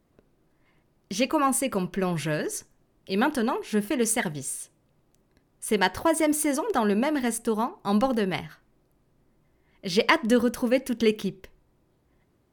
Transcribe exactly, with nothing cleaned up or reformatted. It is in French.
J'ai commencé comme plongeuse et maintenant je fais le service. C'est ma troisième saison dans le même restaurant en bord de mer. J'ai hâte de retrouver toute l'équipe.